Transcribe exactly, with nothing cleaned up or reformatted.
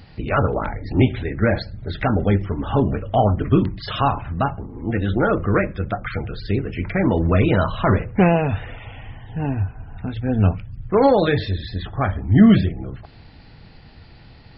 The otherwise neatly dressed has come away from home with odd boots, half buttoned. It is no great deduction to see that she came away in a hurry. Ah, uh, uh, I suppose not. All this is, is quite amusing, of